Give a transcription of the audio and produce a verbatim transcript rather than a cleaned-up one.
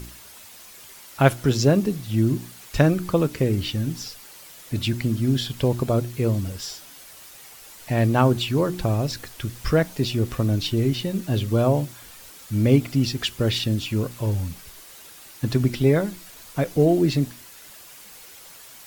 I've presented you ten collocations that you can use to talk about illness. And now it's your task to practice your pronunciation as well, make these expressions your own. And to be clear, I always